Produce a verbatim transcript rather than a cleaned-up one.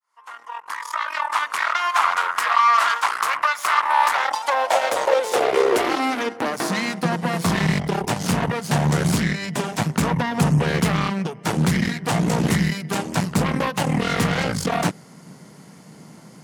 Pasito a pasito, suave suavecito, nos vamos pegando poquito a poquito. Cuando tú me besas